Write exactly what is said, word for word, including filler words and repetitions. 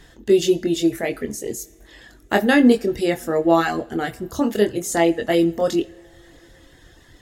bougie bougie fragrances. I've known Nick and Pia for a while, and I can confidently say that they embody